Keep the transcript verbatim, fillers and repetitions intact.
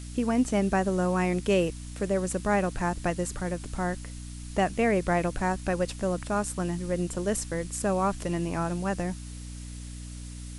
He went in by the low iron gate, for there was a bridle path by this part of the park, that very bridle path by which Philip Jocelyn had ridden to Lisford so often in the autumn weather.